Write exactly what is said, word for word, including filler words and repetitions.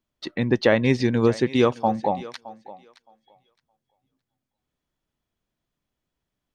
in the Chinese University of Hong Kong.